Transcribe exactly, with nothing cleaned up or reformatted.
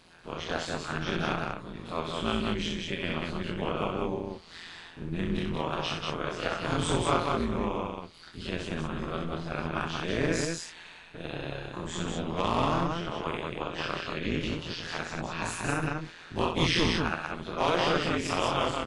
شخص خنجه نکنید تازه نمیشه که قیمت میره بالا و نمیدیم با هرچند باید کرد هم صحبت کنیم با یکی از نمایندگان محترم مجلس کمیسیون عمران آقای اقبال شاشقایی که خط ما هستن با ایشون آقای شاشقایی سلام